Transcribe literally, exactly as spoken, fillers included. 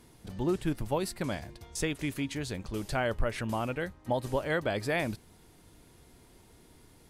The Bluetooth voice command. Safety features include tire pressure monitor, multiple airbags, and